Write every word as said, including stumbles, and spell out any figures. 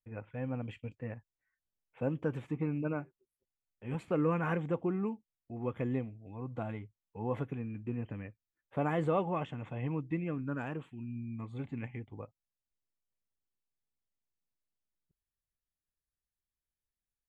حاجة، فاهم؟ انا مش مرتاح. فانت تفتكر ان انا يا اسطى اللي هو انا عارف ده كله وبكلمه وبرد عليه وهو فاكر ان الدنيا تمام. فانا عايز اواجهه عشان افهمه الدنيا وان انا عارف ونظرتي ناحيته بقى.